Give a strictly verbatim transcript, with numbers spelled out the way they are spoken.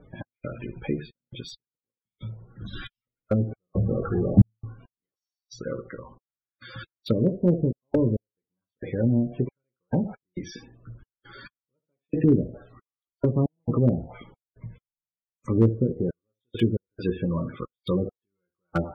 uh, do the paste. Just there we go. So let's look at all of this here. I'm going to take a graph piece. Let's do that. So if I have a graph of this right here, let's do the position one first. So let's do a graph